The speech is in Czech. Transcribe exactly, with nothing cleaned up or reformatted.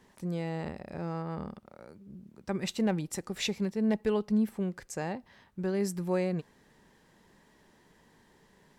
Vlastně, uh, tam ještě navíc, jako všechny ty nepilotní funkce byly zdvojeny.